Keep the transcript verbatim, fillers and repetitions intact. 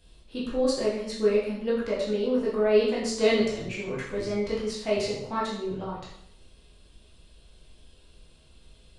He paused over his work and looked at me with a grave and stern attention which presented his face in quite a new light.